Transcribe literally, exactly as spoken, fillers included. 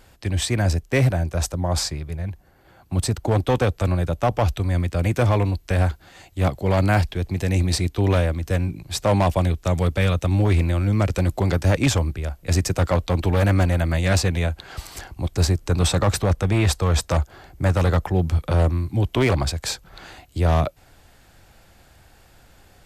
sinänsä tehdään tästä massiivinen. Mutta sitten kun on toteuttanut niitä tapahtumia, mitä on itse halunnut tehdä, ja kun ollaan nähty, että miten ihmisiä tulee ja miten sitä omaa faniuttaan voi peilata muihin, niin on ymmärtänyt, kuinka tehdä isompia. Ja sitten sitä kautta on tullut enemmän ja enemmän jäseniä. Mutta sitten tuossa kaksituhattaviisitoista Metallica Club ähm, muuttui ilmaiseksi. Ja